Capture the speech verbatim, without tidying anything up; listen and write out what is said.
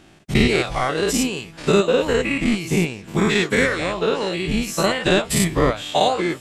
Via our team, the Little Lady team, with a very young Little Lady signed up to brush all your